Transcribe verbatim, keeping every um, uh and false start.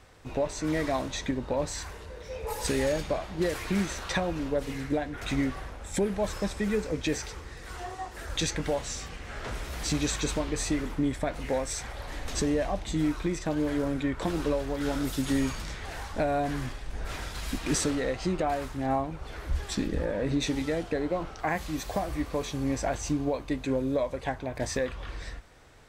bossing it, I'll just do the boss. So yeah, but yeah, please tell me whether you'd like me to do full boss quest videos or just just the boss. So you just just want to see me fight the boss. So yeah, up to you. Please tell me what you want to do. Comment below what you want me to do. Um, so yeah, he died now. So yeah, he should be dead. There we go. I have to use quite a few potions in this. I see what did do a lot of attack, like I said.